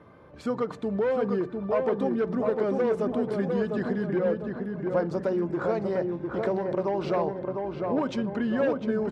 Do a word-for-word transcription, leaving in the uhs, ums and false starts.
Все как в тумане, как в тумане, а потом я вдруг оказался тут среди этих ребят. Вайм затаил дыхание, и Колон продолжал. Очень приятные